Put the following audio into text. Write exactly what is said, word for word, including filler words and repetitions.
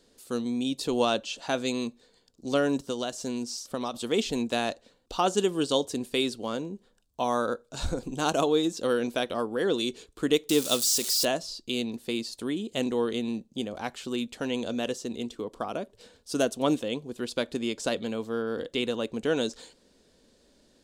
for me to watch, having learned the lessons from observation that positive results in phase one are not always, or in fact are rarely, predictive of success in phase three and or in, you know, actually turning a medicine into a product. So that's one thing with respect to the excitement over data like Moderna's.